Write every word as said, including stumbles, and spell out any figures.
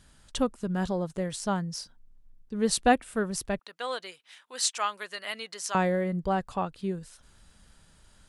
took the mettle of their sons. The respect for respectability was stronger than any desire in Black Hawk youth.